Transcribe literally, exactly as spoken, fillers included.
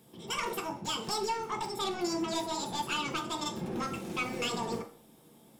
Naka-office ako. Yan. And yung opening ceremony ng U S C I S S, I don't know, five to ten minutes walk from my building.